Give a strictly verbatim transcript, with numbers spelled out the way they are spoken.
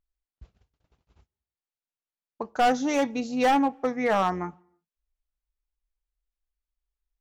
покажи обезьяну павиана